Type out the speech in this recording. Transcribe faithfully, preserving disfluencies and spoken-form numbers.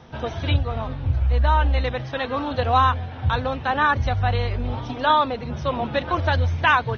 Costringono le donne e le persone con utero a allontanarsi, a fare chilometri, insomma un percorso ad ostacoli.